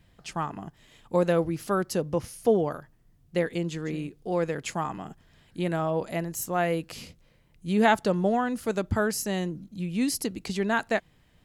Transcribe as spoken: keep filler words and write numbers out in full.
trauma, or they'll refer to before their injury or their trauma, you know, and it's like you have to mourn for the person you used to be, because you're not that.